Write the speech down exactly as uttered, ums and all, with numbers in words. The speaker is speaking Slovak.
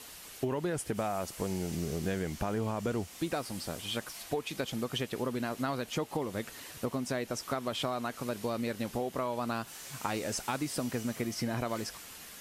Urobia z teba aspoň, neviem, Paliho Haberu? Pýtal som sa, že však s počítačom dokážete urobiť na, naozaj čokoľvek. Dokonca aj tá skladba Šala nakladať bola mierne poupravovaná. Aj s Addisom, keď sme kedysi nahrávali